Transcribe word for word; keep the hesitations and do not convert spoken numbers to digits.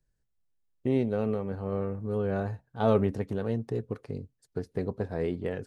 Sí, no, no, mejor me voy a, a dormir tranquilamente porque después tengo pesadillas